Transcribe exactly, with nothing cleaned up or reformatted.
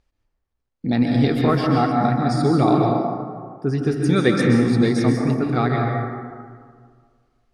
Meine Ehefrau schnarcht manchmal so laut, dass ich das Zimmer wechseln muss, weil ich sonst nicht ertrage.